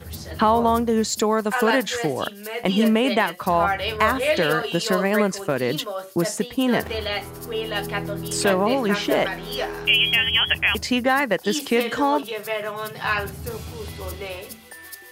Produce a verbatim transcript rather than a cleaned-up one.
How long to store the footage for? And he made that call after the surveillance footage was subpoenaed. So holy shit. T guy that this kid called